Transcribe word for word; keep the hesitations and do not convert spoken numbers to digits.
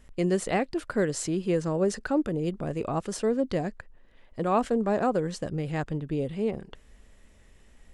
In this act of courtesy he is always accompanied by the officer of the deck, and often by others that may happen to be at hand.